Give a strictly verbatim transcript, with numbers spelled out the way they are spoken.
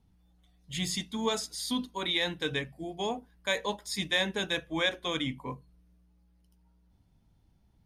Ĝi situas sudoriente de Kubo kaj okcidente de Puerto-Riko.